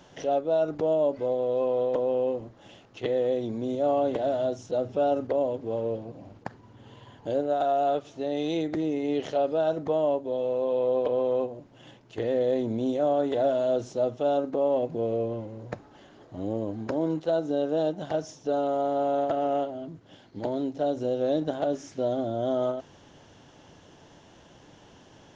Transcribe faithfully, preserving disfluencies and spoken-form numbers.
خبر بابا کی میای از سفر بابا رفته ای بی خبر بابا کی میای از سفر بابا منتظرت هستم منتظرت هستم